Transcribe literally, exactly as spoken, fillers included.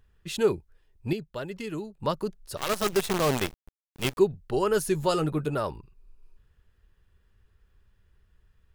విష్ణు, నీ పనితీరు మాకు చాలా సంతోషంగా ఉంది! నీకు బోనస్ ఇవ్వాలనుకుంటున్నాం.